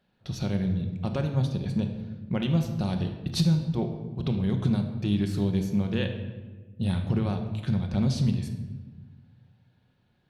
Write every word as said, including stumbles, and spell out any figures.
とされるにあたりましてですね、まあ、リマスターで一段と音も良くなっているそうですので、いやこれは聞くのが楽しみです。